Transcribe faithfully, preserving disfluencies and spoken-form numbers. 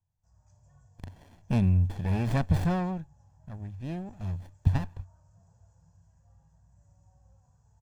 In today's episode, a review of Pep